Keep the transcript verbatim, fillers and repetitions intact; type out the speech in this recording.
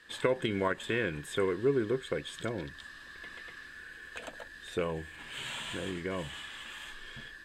sculpting marks in, so it really looks like stone. So there you go.